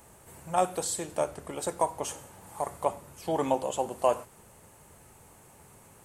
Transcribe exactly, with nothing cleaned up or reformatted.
näyttäisi siltä, että kyllä se kakkosharkka suurimmalta osalta tai